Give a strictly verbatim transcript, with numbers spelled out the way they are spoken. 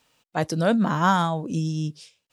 parto normal e